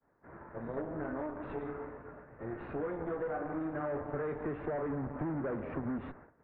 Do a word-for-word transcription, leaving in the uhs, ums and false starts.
Como una noche, el sueño de la mina ofrece su aventura y su misterio.